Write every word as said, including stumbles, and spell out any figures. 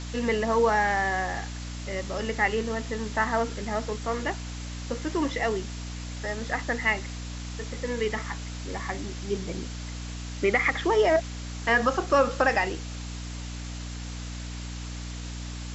الفيلم اللي هو بقولك عليه اللي هو الفيلم بتاع هوا الهوا سلطان ده قصته مش قوي، مش احسن حاجه، بس الفيلم بيضحك بيضحك جدا، بيضحك شويه. انا اتبسطت وانا بتفرج عليه.